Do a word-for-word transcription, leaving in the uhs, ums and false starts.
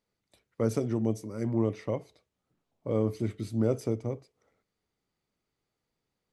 Ich weiß halt nicht, ob man es in einem Monat schafft, weil man vielleicht ein bisschen mehr Zeit hat.